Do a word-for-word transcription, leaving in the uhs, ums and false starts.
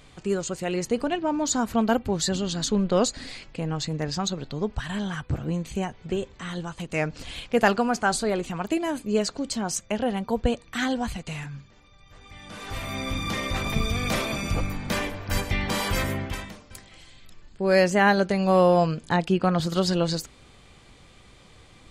Partido Socialista, y con él vamos a afrontar pues esos asuntos que nos interesan sobre todo para la provincia de Albacete. ¿Qué tal? ¿Cómo estás? Soy Alicia Martínez y escuchas Herrera en COPE Albacete. Pues ya lo tengo aquí con nosotros en los estudios